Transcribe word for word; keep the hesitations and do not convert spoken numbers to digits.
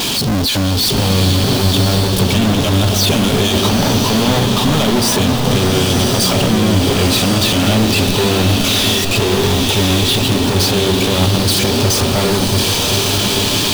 Sí, mencionas eh, la pequeña contaminación de cómo, cómo, cómo la viste eh, de pasar a una televisión nacional, tipo que, que en México se quedan las fiestas a cargo.